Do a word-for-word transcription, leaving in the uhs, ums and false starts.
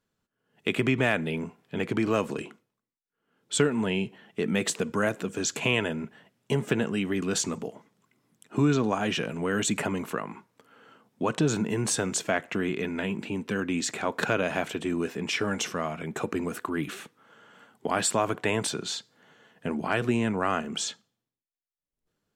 It can be maddening, and it can be lovely. Certainly, it makes the breadth of his canon infinitely re-listenable. Who is Elijah, and where is he coming from? What does an incense factory in nineteen thirties Calcutta have to do with insurance fraud and coping with grief? Why Slavic dances? And why LeAnn Rimes?